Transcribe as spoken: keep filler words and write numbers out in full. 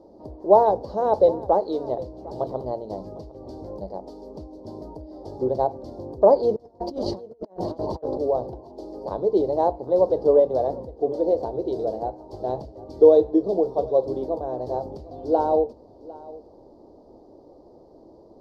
ว่าถ้าเป็นปลั๊กอินเนี่ยมันทำงานยังไงนะครับดูนะครับปลั๊กอินที่ใช้ในการทำคอนทัวร์สามมิตินะครับผมเรียกว่าเป็นเทเรนดีกว่านะภูมิประเทศสามมิติดีกว่านะครับนะโดยดึงข้อมูลคอนทัวร์ ทู ดี เข้ามานะครับเรา